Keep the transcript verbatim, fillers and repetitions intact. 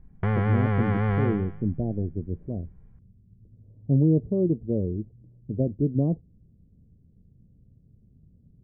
but not victorious in battles of the flesh. And we have heard of those that did not